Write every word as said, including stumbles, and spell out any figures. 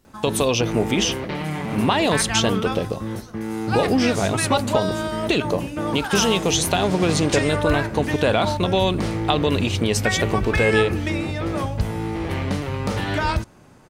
To, co Orzech mówisz, mają sprzęt do tego, bo używają smartfonów. Tylko. Niektórzy nie korzystają w ogóle z internetu na komputerach, no bo albo ich nie stać na komputery,